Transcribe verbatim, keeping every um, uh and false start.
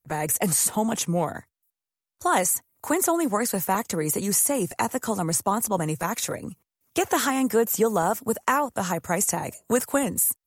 bags, and so much more. Plus, Quince only works with factories that use safe, ethical, and responsible manufacturing. Get the high-end goods you'll love without the high price tag with Quince.